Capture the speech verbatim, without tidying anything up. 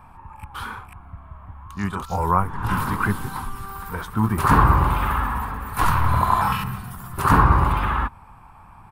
You just... Alright, it's decrypted. Let's do this.